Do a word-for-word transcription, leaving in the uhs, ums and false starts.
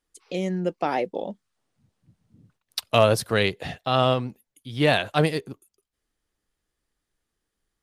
in the Bible? Oh, that's great. Um, yeah, I mean, it,